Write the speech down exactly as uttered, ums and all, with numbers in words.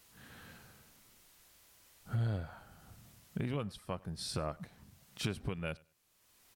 These ones fucking suck. Just putting that